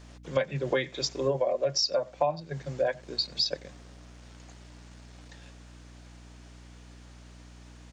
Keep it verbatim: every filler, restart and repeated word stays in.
you might need to wait just a little while. Let's uh, pause it and come back to this in a second.